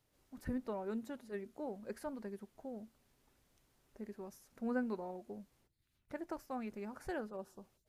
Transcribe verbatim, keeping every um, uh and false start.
어, 재밌더라. 연출도 재밌고 액션도 되게 좋고 되게 좋았어. 동생도 나오고 캐릭터성이 되게 확실해서 좋았어.